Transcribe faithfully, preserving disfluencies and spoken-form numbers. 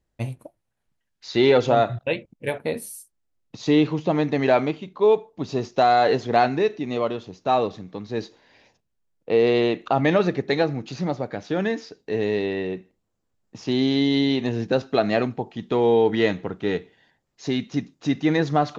México. Sí, o sea, Monterrey, creo que es. sí, justamente, mira, México pues está, es grande, tiene varios estados, entonces, eh, a menos de que tengas muchísimas vacaciones, eh, sí necesitas planear un poquito bien, porque si, si, si tienes más